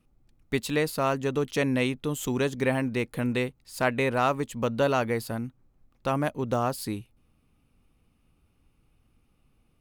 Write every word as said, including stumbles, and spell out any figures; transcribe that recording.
ਪਿਛਲੇ ਸਾਲ ਜਦੋਂ ਚੇਨਈ ਤੋਂ ਸੂਰਜ ਗ੍ਰਹਿਣ ਦੇਖਣ ਦੇ ਸਾਡੇ ਰਾਹ ਵਿੱਚ ਬੱਦਲ ਆ ਗਏ ਸਨ ਤਾਂ ਮੈਂ ਉਦਾਸ ਸੀ।